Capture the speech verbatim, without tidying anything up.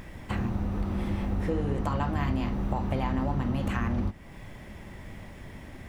คือตอนรับงานเนี่ยบอกไปแล้วนะว่ามันไม่ทัน